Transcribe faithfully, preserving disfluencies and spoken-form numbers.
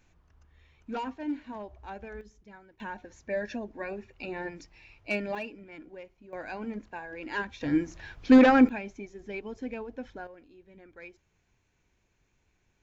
You often help others down the path of spiritual growth and enlightenment with your own inspiring actions. Pluto in Pisces is able to go with the flow and even embrace